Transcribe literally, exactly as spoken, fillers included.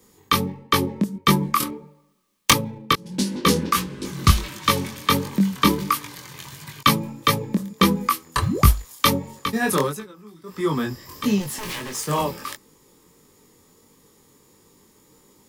现在走的这个路都比我们第一次来的时候